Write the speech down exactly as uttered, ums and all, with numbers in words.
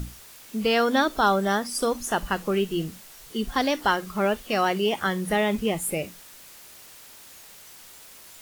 দেওনা পাওনা চব চাফা কৰি দিম। ইফালে পাকঘৰত শেৱালিয়ে আঞ্জা ৰান্ধি আছে।